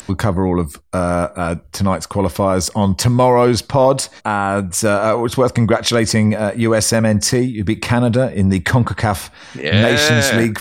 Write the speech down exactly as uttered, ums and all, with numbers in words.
We'll cover all of uh, uh, tonight's qualifiers on tomorrow's pod. And uh, it's worth congratulating uh, U S M N T, who beat Canada in the CONCACAF yeah. Nations League